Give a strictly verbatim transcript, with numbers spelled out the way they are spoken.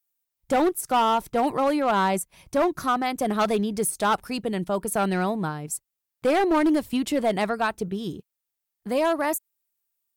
Don't scoff, don't roll your eyes, don't comment on how they need to stop creeping and focus on their own lives. They are mourning a future that never got to be. They are resting